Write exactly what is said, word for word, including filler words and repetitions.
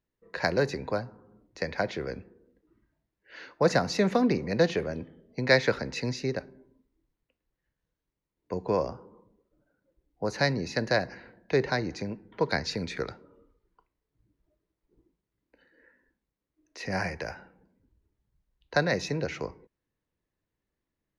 凯勒警官检查指纹。我想信封里面的指纹应该是很清晰的。不过，我猜你现在对他已经不感兴趣了。亲爱的，他耐心地说，